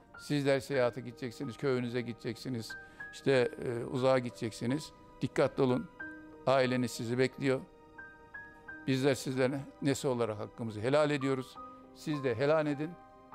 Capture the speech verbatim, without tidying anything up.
Sizler seyahate gideceksiniz, köyünüze gideceksiniz, işte e, uzağa gideceksiniz. Dikkatli olun. Aileniz sizi bekliyor. Bizler sizlere nesi olarak hakkımızı helal ediyoruz. Siz de helal edin.